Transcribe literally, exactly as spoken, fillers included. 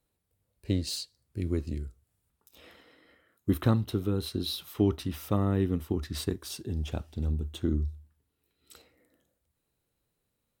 Peace be with you. We've come to verses forty-five and forty-six in chapter number two.